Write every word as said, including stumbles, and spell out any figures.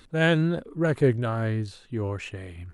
then recognize your shame.